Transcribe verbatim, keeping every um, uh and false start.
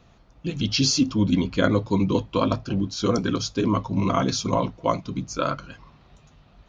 Le vicissitudini che hanno condotto all'attribuzione dello stemma comunale sono alquanto bizzarre.